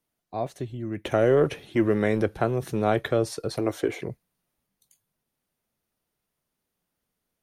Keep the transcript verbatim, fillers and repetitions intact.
After he retired, he remained at Panathinaikos as an official.